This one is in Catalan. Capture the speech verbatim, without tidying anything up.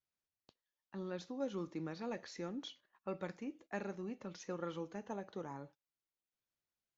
En les dues últimes eleccions, el partit ha reduït el seu resultat electoral.